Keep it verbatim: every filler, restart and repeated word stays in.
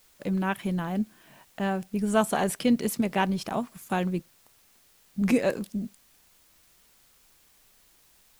im Nachhinein. Äh, wie gesagt, so als Kind ist mir gar nicht aufgefallen, wie ge-